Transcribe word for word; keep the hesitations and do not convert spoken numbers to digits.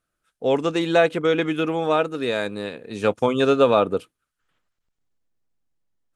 Orada da illaki böyle bir durumu vardır yani. Japonya'da da vardır.